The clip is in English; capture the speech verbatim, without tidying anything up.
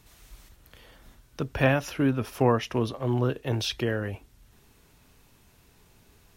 The path through the forest was unlit and scary.